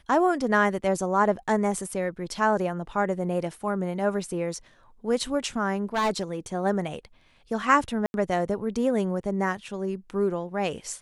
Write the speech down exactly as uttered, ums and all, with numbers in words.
I won't deny that there's a lot of unnecessary brutality on the part of the native foremen and overseers, which we're trying gradually to eliminate. You'll have to remember, though, that we're dealing with a naturally brutal race.